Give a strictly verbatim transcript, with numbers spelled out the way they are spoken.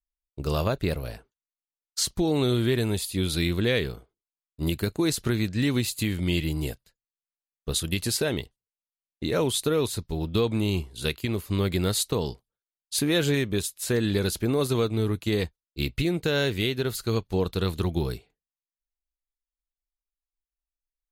Глава первая. С полной уверенностью заявляю, никакой справедливости в мире нет. Посудите сами. Я устроился поудобней, закинув ноги на стол. Свежие бестселлеры Спиноза в одной руке и пинта вейдеровского портера в другой.